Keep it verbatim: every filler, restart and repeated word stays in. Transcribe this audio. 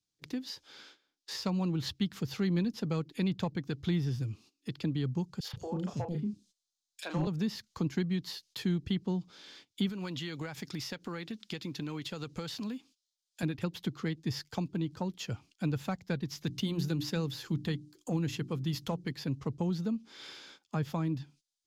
Someone will speak for three minutes about any topic that pleases them. It can be a book, a sport, a hobby. And all of this contributes to people, even when geographically separated, getting to know each other personally. And it helps to create this company culture. And the fact that it's the teams themselves who take ownership of these topics and propose them, I find